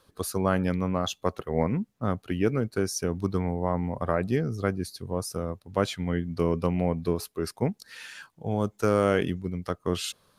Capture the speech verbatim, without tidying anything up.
посилання на наш Patreon. Приєднуйтесь, будемо вам раді. З радістю вас побачимо і додамо до списку. От, і будемо також